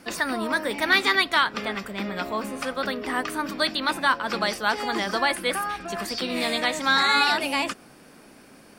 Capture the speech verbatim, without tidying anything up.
したのにうまくいかないじゃないかみたいなクレームが放送することにたくさん届いていますが、アドバイスはあくまでアドバイスです。自己責任でお願いします。はい、お願いします。